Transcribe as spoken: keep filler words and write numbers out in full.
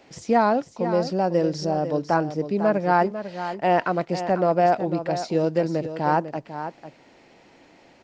com és la dels eh, voltants de Pi Margall, eh, amb aquesta nova ubicació del mercat.